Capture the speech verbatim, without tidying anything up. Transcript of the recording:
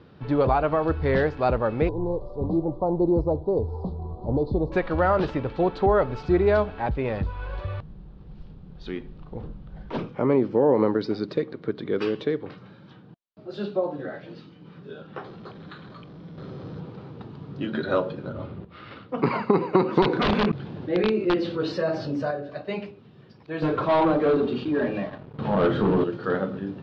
Do a lot of our repairs, a lot of our maintenance, and even fun videos like this. And make sure to stick around to see the full tour of the studio at the end. Sweet. Cool. How many Voro members does it take to put together a table? Let's just follow the directions. Yeah. You could help, you know. Maybe it's recessed inside of, I think there's a column that goes up to here in there. Oh, there's a load of crap, dude.